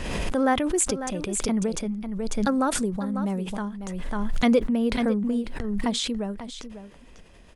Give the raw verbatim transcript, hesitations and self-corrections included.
The letter was dictated and written, and written. A lovely one, Mary thought, and it made her weep as she wrote it.